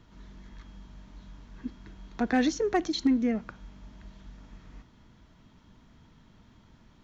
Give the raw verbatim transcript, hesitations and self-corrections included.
Покажи симпатичных девок.